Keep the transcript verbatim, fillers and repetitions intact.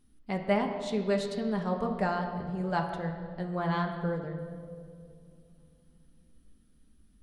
At that, she wished him the help of God, and he left her and went on further.